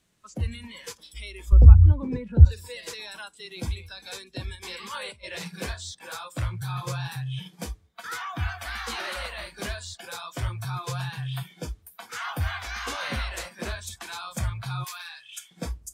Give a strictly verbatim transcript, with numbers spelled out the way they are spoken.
Heyri fór fagn og mér höllu fyrir þegar allir í klík taka undir með mér. Má ég heyra ykkur öskra áfram K R? Ég vil heyra ykkur öskra áfram K R. Má ég heyra ykkur öskra áfram K R?